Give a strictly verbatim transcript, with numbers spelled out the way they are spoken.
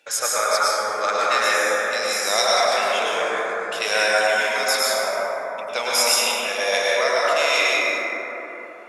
Essa base modular é exatamente que é a eliminação. Então, assim, é claro que